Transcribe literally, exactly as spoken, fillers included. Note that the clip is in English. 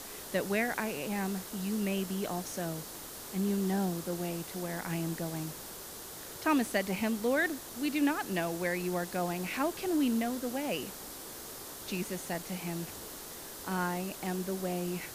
that where I am, you may be also, and you know the way to where I am going." Thomas said to him, "Lord, we do not know where you are going. How can we know the way?" Jesus said to him, "I am the way,